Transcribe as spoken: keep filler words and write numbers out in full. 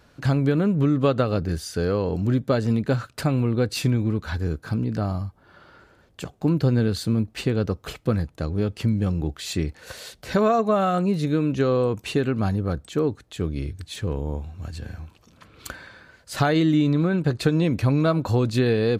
강변은 물바다가 됐어요. 물이 빠지니까 흙탕물과 진흙으로 가득합니다. 조금 더 내렸으면 피해가 더 클 뻔했다고요. 김병국 씨. 태화광이 지금 저 피해를 많이 봤죠. 그쪽이. 그렇죠. 맞아요. 사일이님은 백천님 경남 거제에